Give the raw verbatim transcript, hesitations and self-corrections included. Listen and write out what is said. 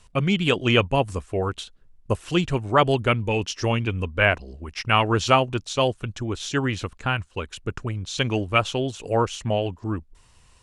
Immediately above the forts, the fleet of rebel gunboats joined in the battle, which now resolved itself into a series of conflicts between single vessels or small groups.